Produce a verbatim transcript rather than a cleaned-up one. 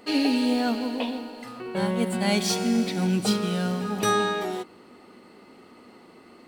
有爱在心中久。